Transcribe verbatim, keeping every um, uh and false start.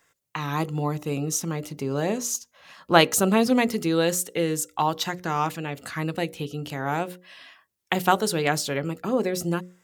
add more things to my to-do list. Like sometimes when my to-do list is all checked off and I've kind of like taken care of, I felt this way yesterday. I'm like, oh, there's nothing